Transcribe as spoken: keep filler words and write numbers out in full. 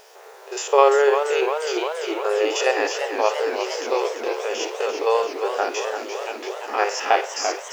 The foreign key Malaysia has important coal and vegetable production price hikes.